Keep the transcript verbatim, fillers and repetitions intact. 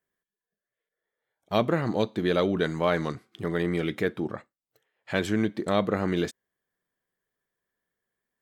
Abraham otti vielä uuden vaimon, jonka nimi oli Ketura. Hän synnytti Abrahamille